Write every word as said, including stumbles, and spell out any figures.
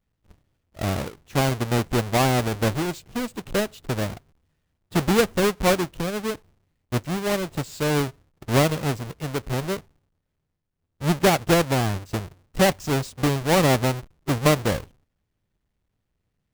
uh, trying to make them viable. But here's, here's the catch to that. To be a third-party candidate, if you wanted to, say, run it as an independent, you've got deadlines, and Texas, being one of them, is Monday.